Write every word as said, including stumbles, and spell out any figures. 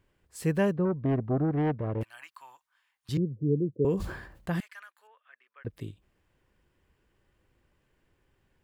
ᱥᱮᱫᱟᱭ ᱫᱚ ᱵᱤᱨ ᱵᱩᱨᱩ ᱨᱮ ᱫᱟᱨᱮ ᱱᱟᱹᱲᱤ ᱠᱚ ᱡᱤᱵᱽ ᱡᱤᱭᱟᱹᱞᱤ ᱠᱚ ᱛᱟᱦᱮᱸ ᱠᱟᱱᱟ ᱠᱚ ᱟᱹᱰᱤ ᱵᱟᱹᱲᱛᱤ᱾